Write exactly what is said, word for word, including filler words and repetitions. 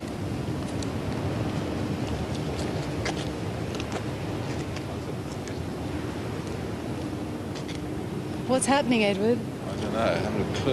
What's happening, Edward? I don't know. I haven't a clue.